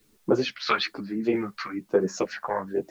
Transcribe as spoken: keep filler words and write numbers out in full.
Mas as pessoas que vivem no Twitter e só ficam a ver